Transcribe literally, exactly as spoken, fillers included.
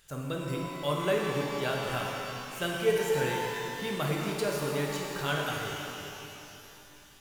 संबंधित ऑनलाईन भुकट्या घ्या. संकेतस्थळे ही माहितीच्या सोन्याची खाण आहे.